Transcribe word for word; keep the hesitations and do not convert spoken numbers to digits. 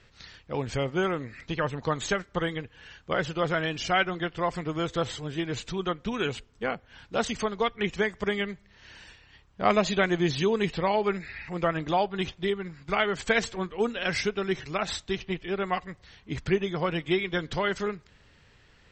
ja, und verwirren, dich aus dem Konzept bringen. Weißt du, du hast eine Entscheidung getroffen, du willst das und jenes tun, dann tu das. Ja, lass dich von Gott nicht wegbringen. Ja, lass dich deine Vision nicht rauben und deinen Glauben nicht nehmen. Bleibe fest und unerschütterlich. Lass dich nicht irre machen. Ich predige heute gegen den Teufel.